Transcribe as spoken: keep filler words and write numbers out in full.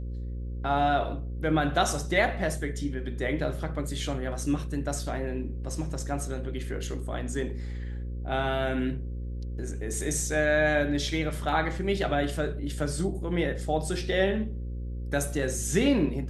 Äh, wenn man das aus der Perspektive bedenkt, dann fragt man sich schon, ja, was macht denn das für einen, was macht das Ganze dann wirklich für, schon für einen Sinn? Ähm, es, es ist äh, eine schwere Frage für mich, aber ich, ich versuche mir vorzustellen, dass der Sinn hinter